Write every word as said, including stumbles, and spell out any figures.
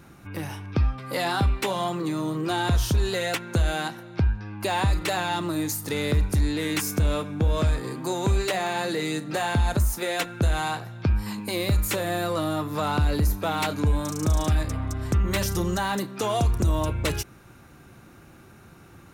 yeah. Я помню наше лето, когда мы встретились с тобой, гуляли до рассвета и целовались под луной. Между нами ток, но почему